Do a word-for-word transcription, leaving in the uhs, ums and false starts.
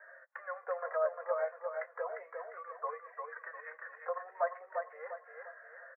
que não estão naquela naquela estão, estão, os dois, daquele jeito que todo mundo vai te entender.